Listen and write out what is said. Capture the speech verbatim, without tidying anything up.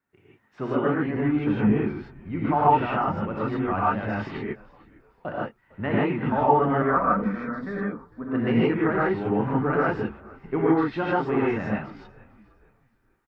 Celebrity interviews or news. You call the shots on what's on your podcast here. But now you can call in on your auto insurance too, with the Name Your Price rule from Progressive. It works just the way it sounds.